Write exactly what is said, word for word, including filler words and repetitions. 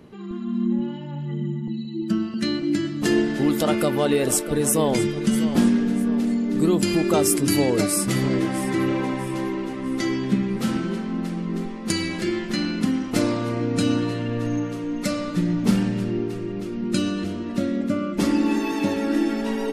Ultra Cavaliers Prison Groove Castle Voice.